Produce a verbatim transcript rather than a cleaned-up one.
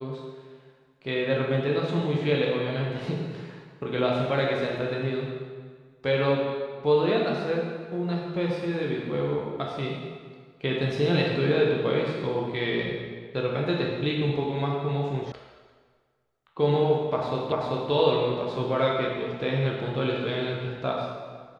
que de repente no son muy fieles, obviamente, porque lo hacen para que sea entretenido, pero podrían hacer una especie de videojuego así, que te enseñe la historia de tu país o que de repente te explique un poco más cómo funciona, cómo pasó, pasó todo lo que pasó para que tú estés en el punto de la historia en el que estás.